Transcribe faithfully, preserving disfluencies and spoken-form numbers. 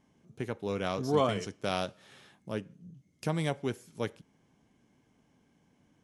pick up loadouts right. and things like that. Like coming up with like